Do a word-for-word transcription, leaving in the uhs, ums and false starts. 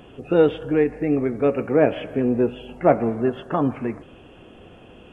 The first great thing we've got to grasp in this struggle, this conflict,